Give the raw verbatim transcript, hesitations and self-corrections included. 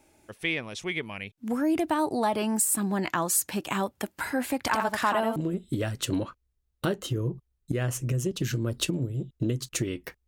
Or fee unless we get money. Worried about letting someone else pick out the perfect avocado? Mwe ya chumwa. Atyo, yas gazeti juma chumwe net trick.